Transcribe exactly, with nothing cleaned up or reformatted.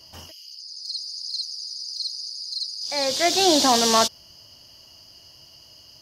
哎，最近你捅的毛。